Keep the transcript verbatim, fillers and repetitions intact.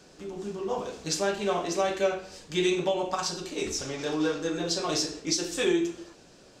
People, people love it. It's like, you know, it's like uh, giving a bottle of pasta to kids. I mean, they will, they'll never say no. It's a, it's a food